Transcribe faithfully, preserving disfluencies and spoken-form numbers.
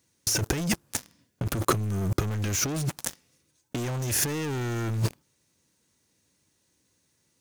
ça paye, un peu comme euh, pas mal de choses. Et en effet, euh,